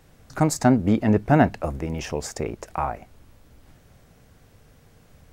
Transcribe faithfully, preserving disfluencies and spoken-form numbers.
constant be independent of the initial state I.